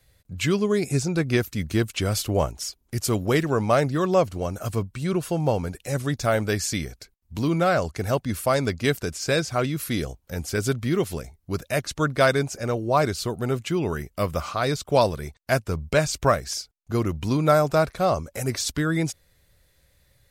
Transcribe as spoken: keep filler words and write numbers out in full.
Jewelry isn't a gift you give just once. It's a way to remind your loved one of a beautiful moment every time they see it. Blue Nile can help you find the gift that says how you feel and says it beautifully, with expert guidance and a wide assortment of jewelry of the highest quality at the best price. Go to Blue Nile dot com and experience